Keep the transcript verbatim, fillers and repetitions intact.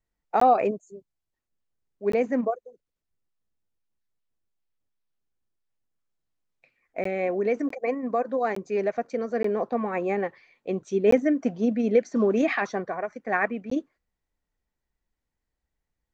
اه انتي. ولازم برضو. آه ولازم كمان برضو انت لفتي نظري لنقطة معينة. انت لازم تجيبي لبس مريح عشان تعرفي تلعبي بيه.